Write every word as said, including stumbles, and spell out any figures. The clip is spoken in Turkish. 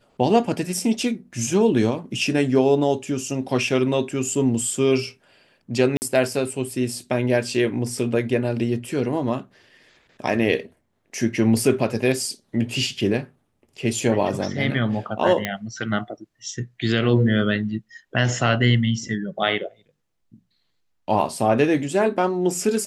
Valla patatesin içi güzel oluyor. İçine yoğunu atıyorsun, kaşarını atıyorsun, mısır. Canın isterse sosis. Ben gerçi mısırda genelde yetiyorum ama hani çünkü mısır patates müthiş ikili. Kesiyor Ben çok bazen beni. sevmiyorum o kadar Ama ya mısırla patatesi. Güzel olmuyor bence. Ben sade yemeği seviyorum ayrı ayrı. aa, sade de güzel. Ben mısırı